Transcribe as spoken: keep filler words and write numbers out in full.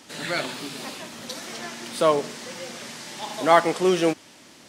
So, in our conclusion,